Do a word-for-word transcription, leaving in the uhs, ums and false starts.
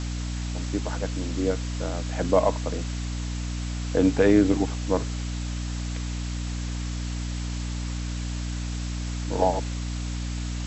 تنطيط وحاجات من ديت آه، بحبها اكتر يعني. انت ايه ظروفك برضه؟ رعب.